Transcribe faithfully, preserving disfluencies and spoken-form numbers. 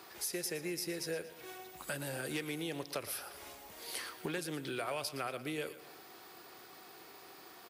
السياسة هذه سياسة أنا يمينية متطرفة، ولازم العواصم العربية